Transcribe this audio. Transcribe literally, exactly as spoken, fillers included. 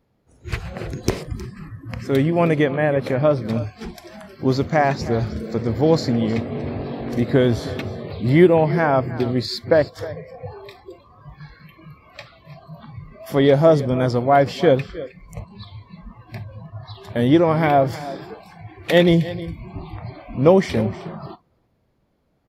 So you want to get mad at your husband, who's a pastor, for divorcing you because you don't have the respect for your husband as a wife should, and you don't have any notion